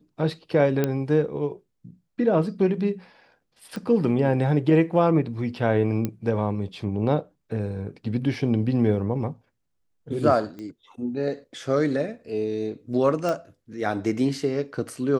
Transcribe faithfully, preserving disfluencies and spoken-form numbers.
aşk hikayelerinde o birazcık böyle bir sıkıldım. Yani hani gerek var mıydı bu hikayenin devamı için buna e, gibi düşündüm. Bilmiyorum ama öyle Güzel. Şimdi şöyle, e, bu arada yani dediğin şeye katılıyorum.